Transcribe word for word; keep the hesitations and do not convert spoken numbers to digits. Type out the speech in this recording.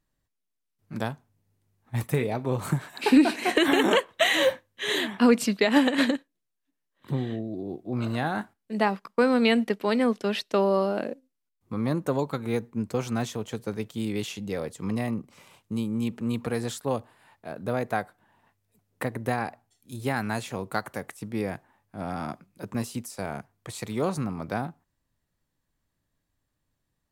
Да, это я был. А у тебя? У, у меня? Да, в какой момент ты понял то, что... Момент того, как я тоже начал что-то такие вещи делать. У меня не, не, не произошло... Давай так, когда я начал как-то к тебе э, относиться по-серьезному, да,